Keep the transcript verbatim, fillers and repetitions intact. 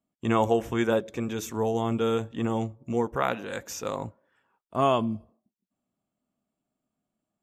you know, hopefully that can just roll on to, you know, more projects. So, um,